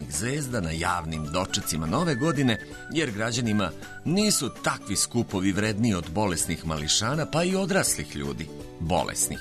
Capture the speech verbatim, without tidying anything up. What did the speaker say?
zvezda na javnim dočecima nove godine, jer građanima nisu takvi skupovi vredniji od bolesnih mališana, pa i odraslih ljudi bolesnih.